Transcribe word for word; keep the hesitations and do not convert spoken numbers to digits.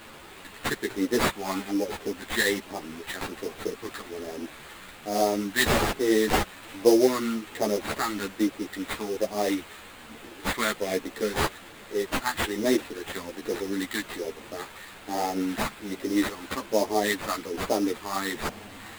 typically this one and what's called the J pattern, which I can talk to put someone on. Um, this is the one kind of standard beekeeping tool that I swear by because it's actually made for the job. It does a really good job of that, and you can use it on top bar hives and on standard hives.